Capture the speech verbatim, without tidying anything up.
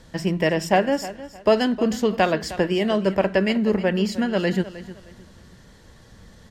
Les interessades poden consultar l'expedient al Departament d'Urbanisme de l'Ajuntament.